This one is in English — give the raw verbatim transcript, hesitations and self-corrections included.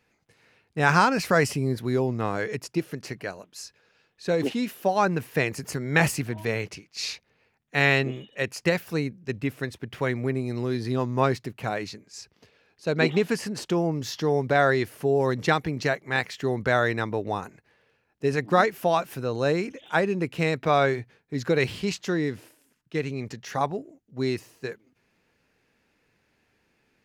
Now, harness racing, as we all know, it's different to gallops. So if you find the fence, it's a massive advantage. And it's definitely the difference between winning and losing on most occasions. So Magnificent Storm's drawn barrier four and Jumping Jack Max drawn barrier number one. There's a great fight for the lead. Aiden De Campo, who's got a history of getting into trouble with the